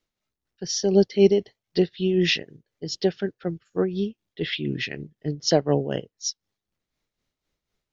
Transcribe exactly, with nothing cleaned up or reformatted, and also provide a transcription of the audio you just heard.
Facilitated diffusion is different from free diffusion in several ways.